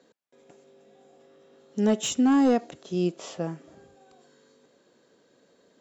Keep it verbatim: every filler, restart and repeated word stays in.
ночная птица